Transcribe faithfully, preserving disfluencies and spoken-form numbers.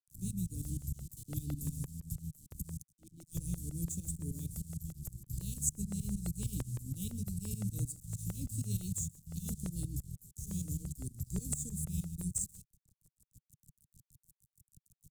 B B gun when, uh, when you have a Winchester rifle. That's the name of the game. The name of the game is high pH alkaline product with good surfactants